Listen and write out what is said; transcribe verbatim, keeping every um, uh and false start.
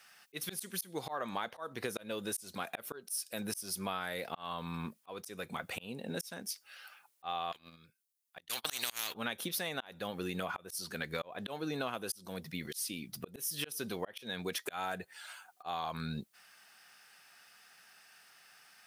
it's been super, super hard on my part because I know this is my efforts and this is my, um, I would say like my pain in a sense. Um, I don't really know how, when I keep saying that, I don't really know how this is going to go. I don't really know how this is going to be received, but this is just a direction in which God, um,